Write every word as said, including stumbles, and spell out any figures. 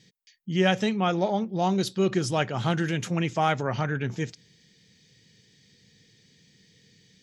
Yeah, I think my long, longest book is like one hundred twenty-five or one hundred fifty.